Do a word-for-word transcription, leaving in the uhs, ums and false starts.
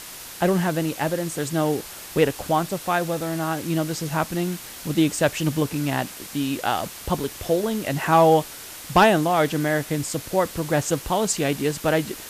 I don't have any evidence. There's no way to quantify whether or not, you know, this is happening, with the exception of looking at the uh, public polling and how, by and large, Americans support progressive policy ideas. But I,